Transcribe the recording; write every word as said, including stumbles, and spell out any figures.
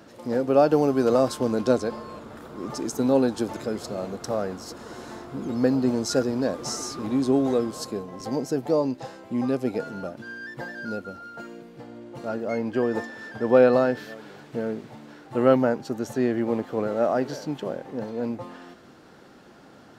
Yeah, but I don't want to be the last one that does it. It's, it's the knowledge of the coastline, the tides, mending and setting nets. You lose all those skills, and once they've gone, you never get them back. Never. I, I enjoy the, the way of life, you know, the romance of the sea, if you want to call it that. I just enjoy it, you know, and